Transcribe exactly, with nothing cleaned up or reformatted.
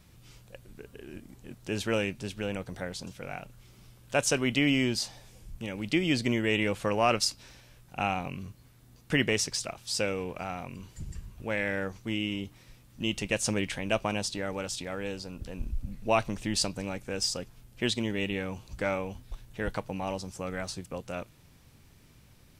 there's really there's really no comparison for that. That said, we do use, you know, we do use G N U Radio for a lot of um, pretty basic stuff. So um, where we need to get somebody trained up on S D R, what S D R is, and, and walking through something like this, like here's G N U Radio, go. Here are a couple models and flow graphs we've built up.